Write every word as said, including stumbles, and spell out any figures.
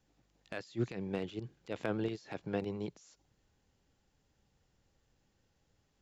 As you can imagine, their families have many needs.